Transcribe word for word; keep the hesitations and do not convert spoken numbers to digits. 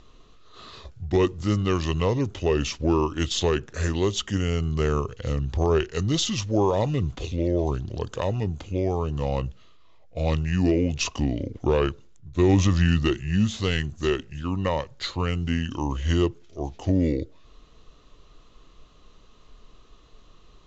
But then there's another place where it's like, hey, let's get in there and pray. And this is where I'm imploring, like I'm imploring on, on you old school, right? Those of you that you think that you're not trendy or hip or cool,